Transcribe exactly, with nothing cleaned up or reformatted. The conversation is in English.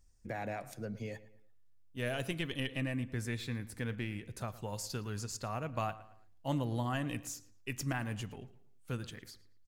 bad out for them here. Yeah, I think if in any position, it's going to be a tough loss to lose a starter, but on the line, it's it's manageable for the Chiefs.